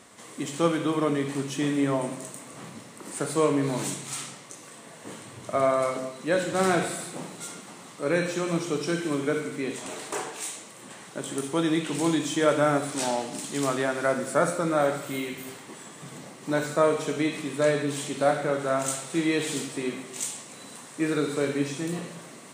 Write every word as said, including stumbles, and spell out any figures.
i što bi Dubrovnik učinio sa svojom imovinom. Ja ću danas reći ono što očekujemo od gradskih vijeća. Znači, gospodin Niko Bulić i ja danas smo imali jedan radni sastanak i naš stav će biti zajednički takav da svi vijećnici izraze svoje mišljenje,